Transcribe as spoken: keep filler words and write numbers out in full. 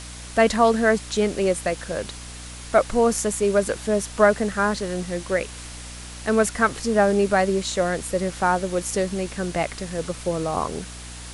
They told her as gently as they could, but poor Sissy was at first broken-hearted in her grief, and was comforted only by the assurance that her father would certainly come back to her before long.